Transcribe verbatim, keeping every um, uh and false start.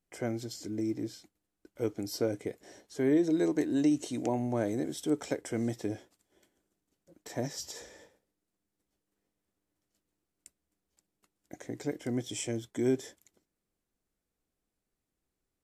transistor lead is open circuit, so it is a little bit leaky one way. Let's do a collector emitter test. Okay, collector emitter shows good.